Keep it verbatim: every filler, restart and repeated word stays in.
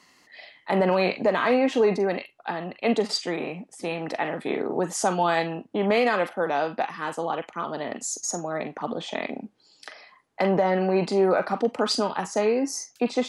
And then we, then I usually do an, an industry themed interview with someone you may not have heard of, but has a lot of prominence somewhere in publishing. And then we do a couple personal essays each